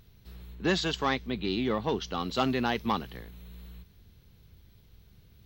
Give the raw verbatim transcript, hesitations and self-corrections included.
This is Frank McGee, your host on Sunday Night Monitor.